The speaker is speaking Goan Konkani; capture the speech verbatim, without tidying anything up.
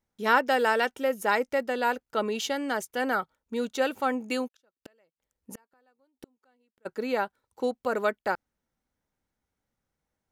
ह्या दलालांतले जायते दलाल कमिशन नासतना म्युच्युअल फंड दिवंक शकतले, जाका लागून तुमकां ही प्रक्रिया खूब परवडटा.